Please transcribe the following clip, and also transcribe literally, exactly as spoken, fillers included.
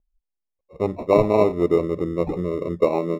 Santana würde mit dem National Antane